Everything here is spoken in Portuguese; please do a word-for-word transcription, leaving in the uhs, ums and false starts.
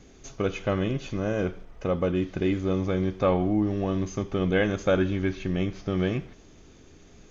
praticamente, né? Trabalhei três anos aí no Itaú e um ano no Santander, nessa área de investimentos também.